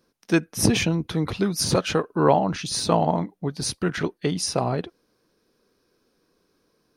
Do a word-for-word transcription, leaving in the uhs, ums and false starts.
The decision to include such a raunchy song with a spiritual A-side?